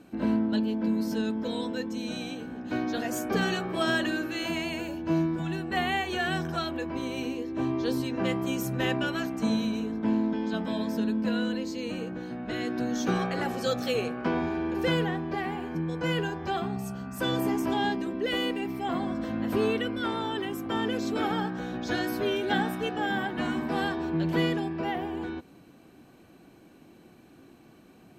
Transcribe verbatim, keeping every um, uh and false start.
Malgré tout ce qu'on me dit, je reste le poing levé. Pour le meilleur comme le pire, je suis métisse mais pas martyr. J'avance le cœur léger, mais toujours, et là vous entrez. Fais la tête, monter le torse, sans cesse redoubler d'efforts. La vie ne m'en laisse pas le choix, je suis là, ce qui bat le roi, malgré nos peines.